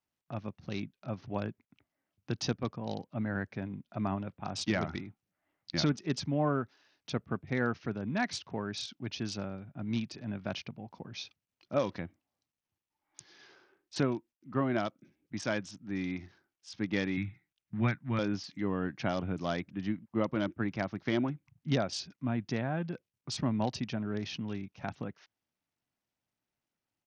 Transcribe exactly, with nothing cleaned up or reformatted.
of a plate of what the typical American amount of pasta yeah. would be. Yeah. So it's it's more to prepare for the next course, which is a, a meat and a vegetable course. Oh, okay. So growing up, besides the spaghetti, what was your childhood like? Did you grow up in a pretty Catholic family? Yes. My dad was from a multi-generationally Catholic